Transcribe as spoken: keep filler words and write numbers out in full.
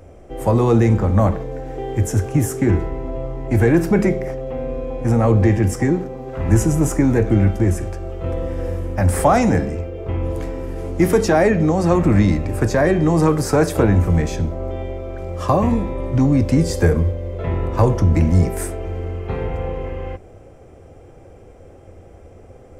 follow a link or not, it's a key skill. If arithmetic is an outdated skill, this is the skill that will replace it. And finally, if a child knows how to read, if a child knows how to search for information, how do we teach them how to believe?